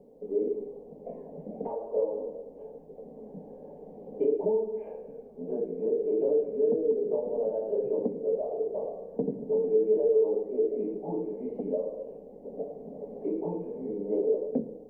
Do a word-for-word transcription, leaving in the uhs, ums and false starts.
attendre, écoute de Dieu, et d'un Dieu dont on a l'impression qu'il ne parle pas. Donc je dirais volontiers, écoute du silence, écoute du néant.